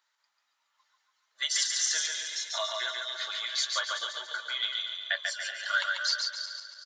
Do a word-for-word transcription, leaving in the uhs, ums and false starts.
These facilities are available for use by the local community at certain times.